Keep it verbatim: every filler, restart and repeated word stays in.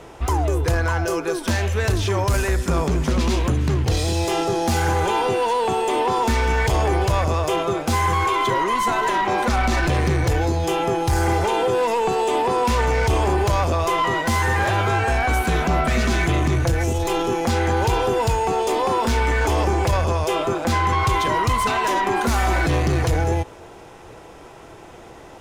then I know the strength will surely flow through. Oh, oh, oh, oh, oh. Jerusalem calling. Oh, oh, oh, oh, oh. Everlasting peace. Oh, oh, oh, oh, oh. Jerusalem calling.